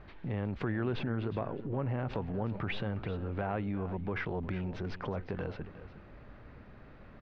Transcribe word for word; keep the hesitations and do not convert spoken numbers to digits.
And for your listeners, about one half of one percent of the value of a bushel of beans is collected as a